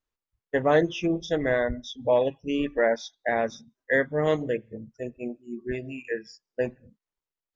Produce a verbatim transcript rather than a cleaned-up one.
Devine choose a man symbolically dressed as Abraham Lincoln, thinking he really is Lincoln.